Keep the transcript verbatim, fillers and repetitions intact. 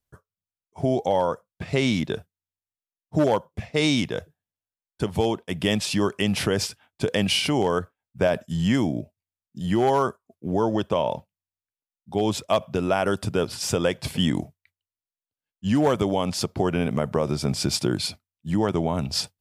who are paid, who are paid to vote against your interest to ensure that you, your wherewithal, goes up the ladder to the select few. You are the ones supporting it, my brothers and sisters. You are the ones.